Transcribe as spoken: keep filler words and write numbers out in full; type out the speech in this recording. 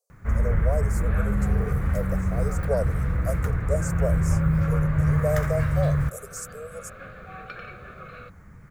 And a wide assortment of jewelry of the highest quality at the best price. Go to Blue Nile dot com and experience